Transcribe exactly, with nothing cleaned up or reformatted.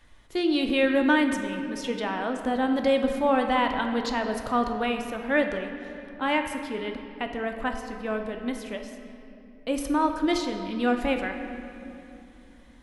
Thing you hear reminds me, Mister Giles, that on the day before that on which I was called away so hurriedly, I executed, at the request of your good mistress, a small commission in your favor.